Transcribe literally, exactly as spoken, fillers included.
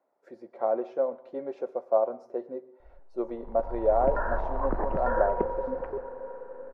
physikalischer und chemischer Verfahrenstechnik sowie Material-, Maschinen- und Anlagentechnik.